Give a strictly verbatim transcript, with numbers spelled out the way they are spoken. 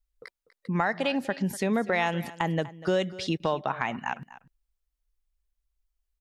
marketing for consumer brands and the good people behind them.